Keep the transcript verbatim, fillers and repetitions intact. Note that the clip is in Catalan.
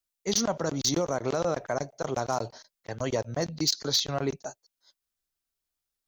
És una previsió reglada de caràcter legal que no hi admet discrecionalitat.